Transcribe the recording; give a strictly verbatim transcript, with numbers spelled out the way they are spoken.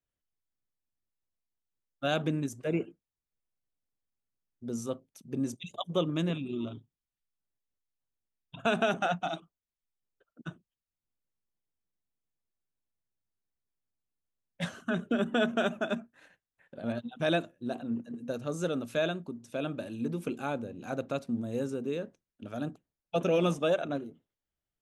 فبالنسبه لي بالظبط، بالنسبه لي افضل من ال انا فعلا، لا انت هتهزر، انا فعلا كنت فعلا بقلده في القعده القعده بتاعته المميزه ديت. انا فعلا كنت فتره وانا صغير، انا